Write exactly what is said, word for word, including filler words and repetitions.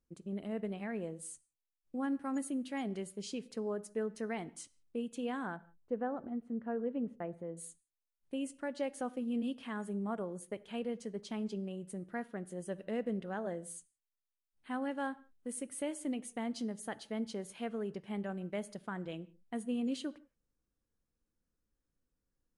in urban areas. One promising trend is the shift towards build-to-rent, B T R, developments and co-living spaces. These projects offer unique housing models that cater to the changing needs and preferences of urban dwellers. However, the success and expansion of such ventures heavily depend on investor funding, as the initial